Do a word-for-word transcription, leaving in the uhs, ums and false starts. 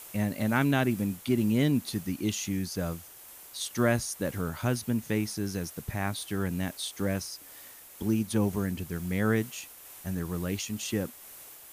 And and I'm not even getting into the issues of stress that her husband faces as the pastor, and that stress bleeds over into their marriage and their relationship.